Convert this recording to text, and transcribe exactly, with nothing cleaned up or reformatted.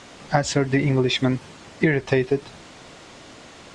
answered the Englishman, irritated.